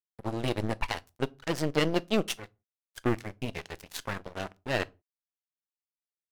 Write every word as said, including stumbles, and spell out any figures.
We'll live in the past, the present, and the future, Scrooge repeated as he scrambled out of bed.